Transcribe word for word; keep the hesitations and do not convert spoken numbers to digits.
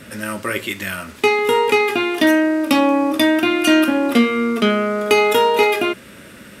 and then I'll break it down.